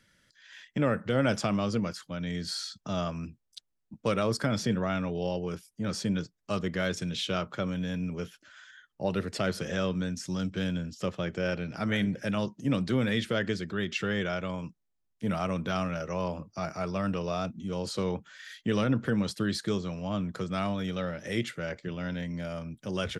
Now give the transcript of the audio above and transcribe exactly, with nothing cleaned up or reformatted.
You know, during that time, I was in my twenties, um, but I was kind of seeing the writing on the wall with, you know, seeing the other guys in the shop coming in with all different types of ailments, limping and stuff like that. And I mean, and I'll, you know, doing H V A C is a great trade. I don't, you know, I don't down it at all. I, I learned a lot. You also, you're learning pretty much three skills in one, because not only you learn H V A C, you're learning um, electric